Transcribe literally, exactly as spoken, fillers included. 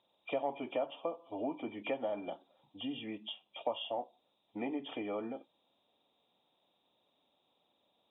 quarante-quatre route du Canal, dix-huit, trois cents, Ménétréol,